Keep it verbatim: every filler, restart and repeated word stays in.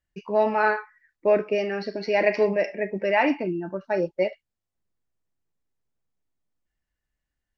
coma porque no se conseguía recu- recuperar y terminó por fallecer.